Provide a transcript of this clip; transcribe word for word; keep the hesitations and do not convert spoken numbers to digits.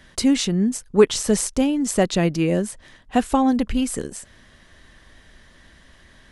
Institutions which sustain such ideas have fallen to pieces.